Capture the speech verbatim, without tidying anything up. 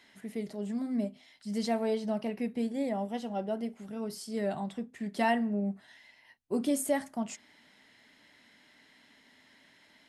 plus fait le tour du monde, mais j'ai déjà voyagé dans quelques pays et en vrai, j'aimerais bien découvrir aussi euh, un truc plus calme où, ok, certes, quand tu